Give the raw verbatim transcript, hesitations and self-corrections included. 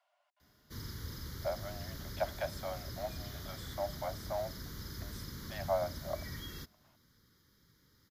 Avenue de Carcassonne, onze mille deux cent soixante Esperanza.